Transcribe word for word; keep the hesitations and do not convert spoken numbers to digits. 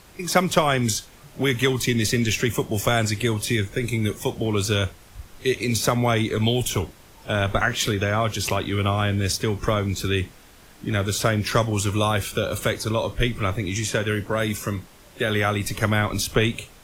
I think sometimes we're guilty in this industry, football fans are guilty of thinking that footballers are in some way immortal, uh, but actually they are just like you and I, and they're still prone to the, you know, the same troubles of life that affect a lot of people. And I think, as you said, very brave from Dele Alli to come out and speak.